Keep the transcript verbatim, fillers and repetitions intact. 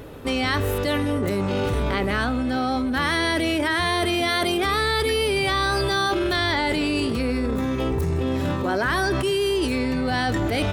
The afternoon, and I'll know Mary, Harry, Harry, Harry, I'll know marry you. Well, I'll give you a big